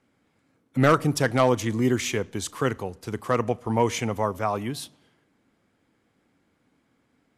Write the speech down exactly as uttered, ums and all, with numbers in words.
American technology leadership is critical to the credible promotion of our values